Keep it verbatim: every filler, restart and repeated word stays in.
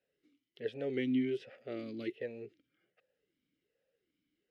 There's no menus uh, like in